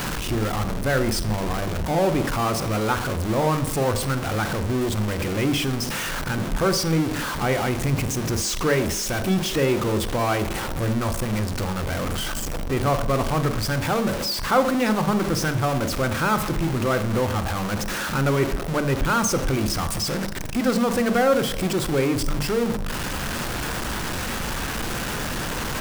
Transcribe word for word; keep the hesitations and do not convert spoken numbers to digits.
here on a very small island, all because of a lack of law enforcement, a lack of rules and regulations. And personally, I, I think it's a disgrace that each day goes by where nothing is done about it. They talk about one hundred percent helmets. How can you have one hundred percent helmets when half the people driving don't have helmets, and the way, when they pass a police officer, he does nothing about it, he just waves them through.